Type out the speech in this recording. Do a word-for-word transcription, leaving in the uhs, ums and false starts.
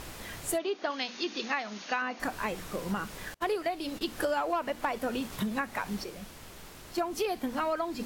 所以你当然一定要用加较爱喝嘛。啊，你有咧啉一哥啊，我要拜托你糖啊减一下。将这个糖啊，我拢是